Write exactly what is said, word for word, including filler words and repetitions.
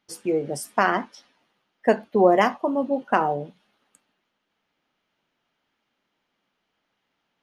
gestió i despatx, que actuarà com a vocal.